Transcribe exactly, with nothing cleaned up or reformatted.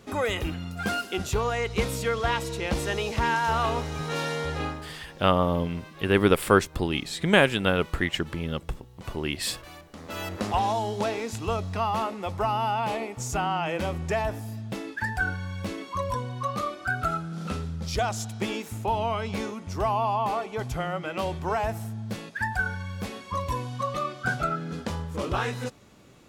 Grin. Enjoy it, it's your last chance anyhow. Um, they were the first police. Can you imagine that, a preacher being a p- police? Always look on the bright side of death. Just before you draw your terminal breath. For life is